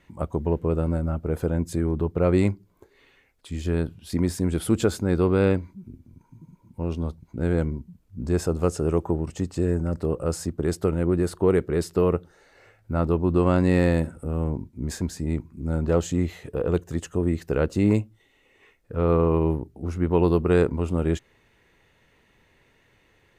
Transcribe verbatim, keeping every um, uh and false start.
ako bolo povedané, na preferenciu dopravy. Čiže si myslím, že v súčasnej dobe, možno, neviem, desať dvadsať rokov určite, na to asi priestor nebude. Skôr je priestor na dobudovanie, myslím si, ďalších električkových tratí. Už by bolo dobre možno riešiť